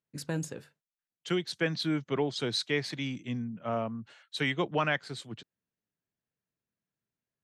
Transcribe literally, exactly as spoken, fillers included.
expensive. Too expensive, but also scarcity in. Um, so you've got one axis which